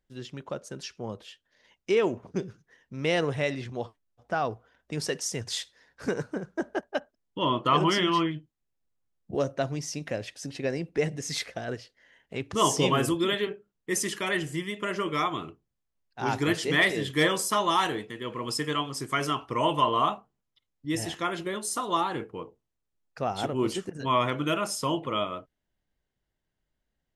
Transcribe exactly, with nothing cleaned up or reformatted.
dois mil e quatrocentos pontos. Eu, mero Hellis mortal, tenho setecentos. Pô, não tá Eu não ruim consigo. não, hein? Pô, tá ruim sim, cara. Acho que não consigo chegar nem perto desses caras. É Não, pô, mas impossível. o grande. Esses caras vivem pra jogar, mano. Os Ah, com grandes mestres certeza. ganham salário, entendeu? Pra você virar um. Você faz uma prova lá e esses É, caras ganham salário, pô. claro, Tipo, com tipo, certeza. uma remuneração pra.